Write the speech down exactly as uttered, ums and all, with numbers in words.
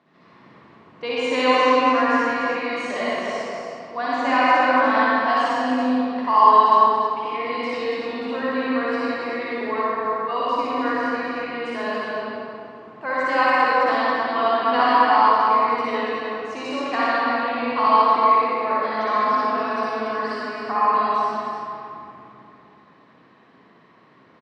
Day Sales University thirty-six, Wednesday, October ninth, Hudson Community College, Period two, Twinsburg University, Period four, Wilkes University, Period seven, Thursday, October tenth, Lebanon Valley College, Period two, Cecil County Community College, Period four, and Johns Hopkins University, Providence.